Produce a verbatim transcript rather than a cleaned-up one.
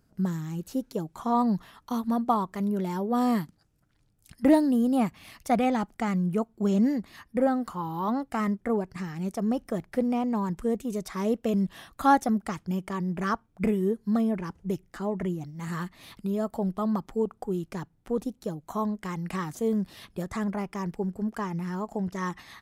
หมายที่เกี่ยวข้องออกมาบอกกันอยู่แล้วว่าเรื่องนี้เนี่ยจะได้รับการยกเว้นเรื่องของการตรวจหาเนี่ยจะไม่เกิดขึ้นแน่นอนเพื่อที่จะใช้เป็นข้อจำกัดในการรับหรือไม่รับเด็กเข้าเรียนนะคะนี่ก็คงต้องมาพูดคุยกับผู้ที่เกี่ยวข้องกันค่ะซึ่งเดี๋ยวทางรายการภูมิคุ้มกันนะคะก็คงจะ